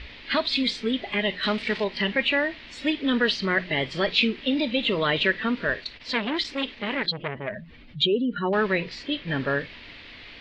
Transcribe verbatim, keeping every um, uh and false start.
Helps you sleep at a comfortable temperature? Sleep Number Smart Beds lets you individualize your comfort, so you sleep better together. J D Power ranks Sleep Number